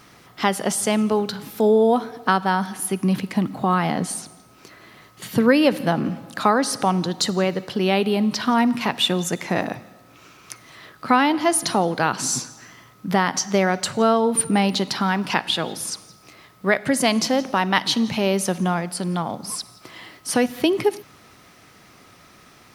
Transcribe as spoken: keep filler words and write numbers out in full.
has assembled four other significant choirs. Three of them corresponded to where the Pleiadian time capsules occur. Kryon has told us that there are twelve major time capsules, represented by matching pairs of nodes and nulls. So think of